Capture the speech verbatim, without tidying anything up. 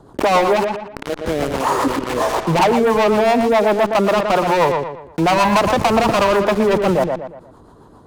क्या हो गया भाई? ये बोल रहे हैं कि अगर पंद्रह फरवरी नवंबर से पंद्रह फरवरी तक ही वेतन है।